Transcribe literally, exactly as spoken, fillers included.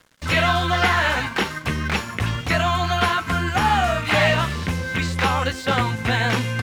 Get on the line, get on the line for love, yeah. We started something.